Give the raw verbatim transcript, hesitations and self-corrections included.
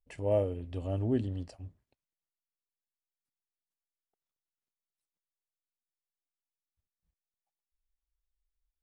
Tu vois, euh, de rien louer limite, hein.